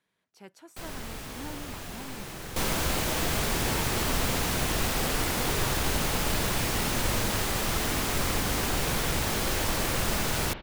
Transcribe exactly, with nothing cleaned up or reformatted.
제 첫사랑을 우연히 만났는데